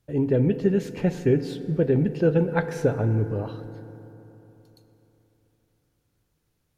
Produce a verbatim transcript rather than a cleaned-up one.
in der Mitte des Kessels über der mittleren Achse angebracht.